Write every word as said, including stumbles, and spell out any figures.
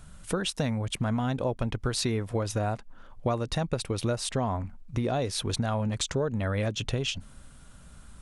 First thing which my mind opened to perceive was that, while the tempest was less strong, the ice was now in extraordinary agitation.